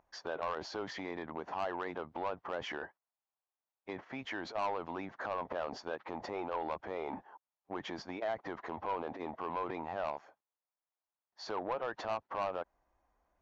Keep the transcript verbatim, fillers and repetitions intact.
that are associated with high rate of blood pressure. It features olive leaf compounds that contain olapane, which is the active component in promoting health. So what are top products?